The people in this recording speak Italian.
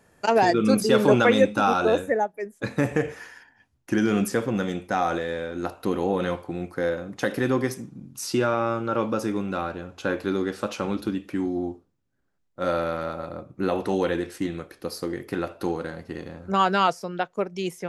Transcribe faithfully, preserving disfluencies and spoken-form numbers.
Vabbè, Credo tu non sia dillo, poi io ti dico se fondamentale. la penso. Credo non sia fondamentale l'attorone o comunque, cioè credo che sia una roba secondaria, cioè credo che faccia molto di più eh, l'autore del film piuttosto che, che l'attore, che No, no, sono d'accordissimo.